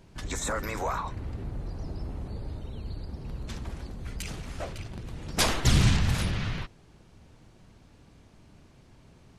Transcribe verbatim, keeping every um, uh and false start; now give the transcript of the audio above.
You've served me well.